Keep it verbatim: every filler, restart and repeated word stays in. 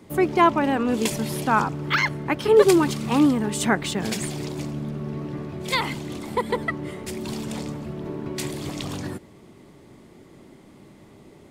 Freaked out by that movie, so stop. I can't even watch any of those shark shows.